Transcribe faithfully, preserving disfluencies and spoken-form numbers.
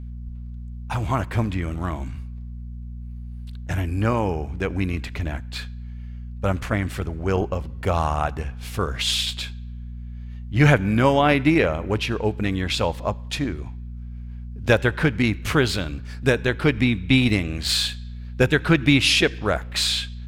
I want to come to you in Rome. And I know that we need to connect, but I'm praying for the will of God first. You have no idea what you're opening yourself up to. That there could be prison, that there could be beatings, that there could be shipwrecks,